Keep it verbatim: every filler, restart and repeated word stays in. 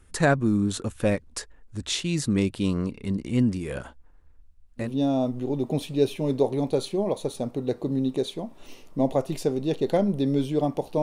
Taboos affect the cheese-making in India. Il y a un bureau de conciliation et d'orientation, alors ça c'est un peu de la communication, mais en pratique ça veut dire qu'il y a quand même des mesures importantes